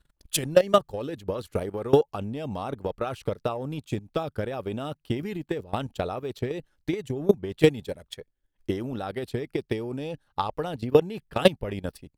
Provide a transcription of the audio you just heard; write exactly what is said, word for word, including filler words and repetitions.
ચેન્નઈમાં કોલેજ બસ ડ્રાઈવરો અન્ય માર્ગ વપરાશકર્તાઓની ચિંતા કર્યા વિના કેવી રીતે વાહન ચલાવે છે તે જોવું બેચેનીજનક છે. એવું લાગે છે કે તેઓને આપણા જીવનની કાંઈ પડી નથી.